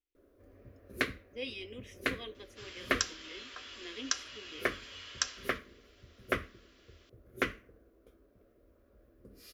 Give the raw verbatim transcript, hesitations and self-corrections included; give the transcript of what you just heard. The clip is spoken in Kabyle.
Dayen ur tettuɣaleḍ ad twaliḍ iḍelli neɣ imseflal.